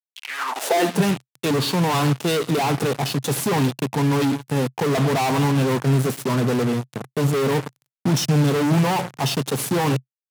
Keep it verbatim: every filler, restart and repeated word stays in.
Feltrin e lo sono anche le altre associazioni che con noi eh, collaboravano nell'organizzazione dell'evento, ovvero U C numero uno, Associazione